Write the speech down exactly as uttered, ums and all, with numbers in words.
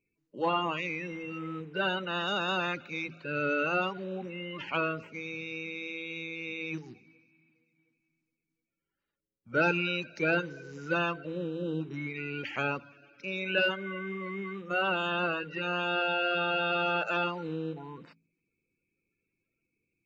وعندنا كتاب حفيظ بل كذبوا بالحق لما جاءهم